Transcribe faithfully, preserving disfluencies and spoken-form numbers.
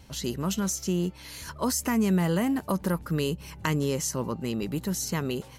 našich možností, ostaneme len otrokmi a nie slobodnými bytostiami,